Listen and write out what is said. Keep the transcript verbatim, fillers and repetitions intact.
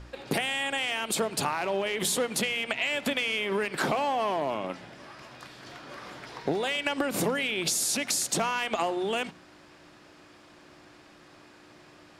Pan Ams from Tidal Wave Swim Team, Anthony Rincon. Lane number three, six-time Olympic.